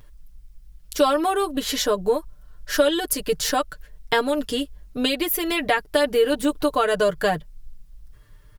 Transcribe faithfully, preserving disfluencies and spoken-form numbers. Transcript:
চর্মরোগ বিশেষজ্ঞ, শল্যচিকিৎসক, এমনকী মেডিসিনের ডাক্তারদেরও যুক্ত করা দরকার।